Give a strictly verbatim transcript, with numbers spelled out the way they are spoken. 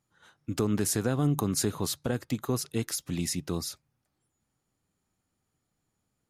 donde se daban consejos prácticos explícitos.